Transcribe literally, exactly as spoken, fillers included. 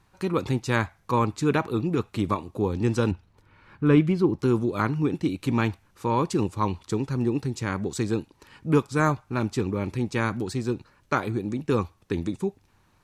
kết luận thanh tra còn chưa đáp ứng được kỳ vọng của nhân dân. Lấy ví dụ từ vụ án Nguyễn Thị Kim Anh, Phó trưởng phòng chống tham nhũng thanh tra Bộ Xây dựng, được giao làm trưởng đoàn thanh tra Bộ Xây dựng tại huyện Vĩnh Tường, tỉnh Vĩnh Phúc.